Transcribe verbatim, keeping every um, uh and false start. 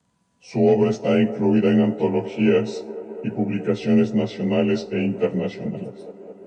Su obra está incluida en antologías y publicaciones nacionales e internacionales.